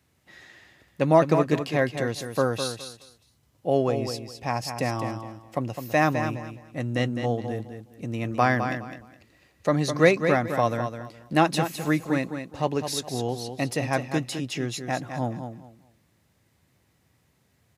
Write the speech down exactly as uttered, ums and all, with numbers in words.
The mark of a good character is first, always passed down from the family and then molded in the environment. From his great-grandfather, not to frequent public schools and to have good teachers at home.